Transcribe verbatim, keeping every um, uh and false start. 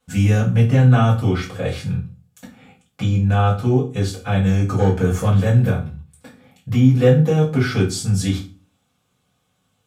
wir mit der NATO sprechen. Die NATO ist eine Gruppe von Ländern. Die Länder beschützen sich